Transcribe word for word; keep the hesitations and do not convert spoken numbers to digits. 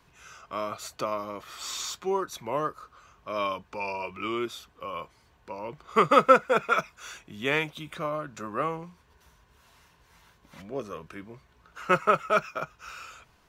Uh, stuff, Sports Mark, uh, Bob Lewis, uh, Bob, Yankee card, Jerome. What's up, people?